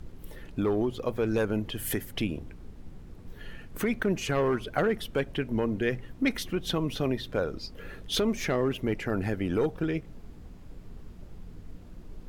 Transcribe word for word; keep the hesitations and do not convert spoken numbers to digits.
Lows of eleven to fifteen. Frequent showers are expected Monday, mixed with some sunny spells. Some showers may turn heavy locally.